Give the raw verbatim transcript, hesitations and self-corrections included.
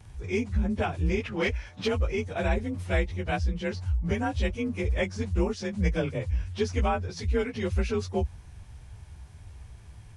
एक घंटा लेट हुए जब एक अराइविंग फ्लाइट के पैसेंजर्स बिना चेकिंग के एग्जिट डोर से निकल गए, जिसके बाद सिक्योरिटी ऑफिशियल्स को